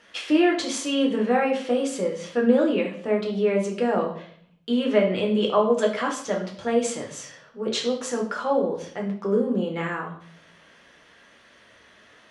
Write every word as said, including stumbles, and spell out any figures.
Fear to see the very faces familiar thirty years ago, even in the old accustomed places, which look so cold and gloomy now.